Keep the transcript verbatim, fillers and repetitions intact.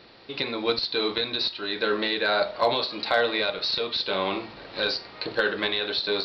In the wood stove industry, they're made out, almost entirely out of soapstone, as compared to many other stoves